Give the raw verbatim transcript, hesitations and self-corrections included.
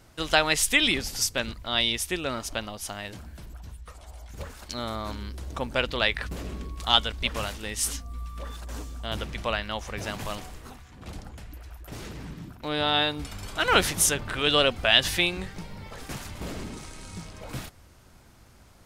The time I still used to spend, I still don't spend outside. Um, compared to like other people at least. Uh, the people I know, for example. And I don't know if it's a good or a bad thing.